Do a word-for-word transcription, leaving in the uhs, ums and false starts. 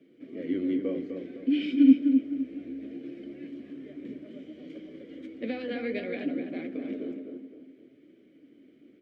Yeah, you and me both. If I was ever going to run, I'd run back.